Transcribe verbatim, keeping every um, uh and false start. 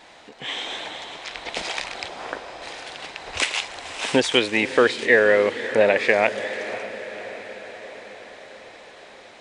This was the first arrow that I shot.